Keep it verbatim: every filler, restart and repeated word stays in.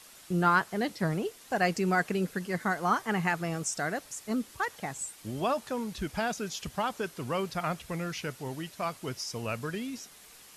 not an attorney, but I do marketing for Gearhart Law, and I have my own startups and podcasts. Welcome to Passage to Profit, the road to entrepreneurship, where we talk with celebrities,